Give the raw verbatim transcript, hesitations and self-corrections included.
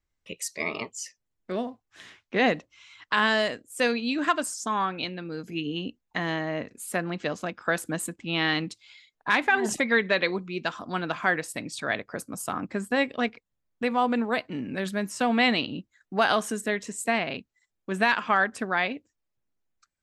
experience. Cool. Good. Uh, so you have a song in the movie, uh, Suddenly Feels Like Christmas at the end. I've always figured that it would be the one of the hardest things to write a Christmas song, because they like they've all been written. There's been so many. What else is there to say? Was that hard to write?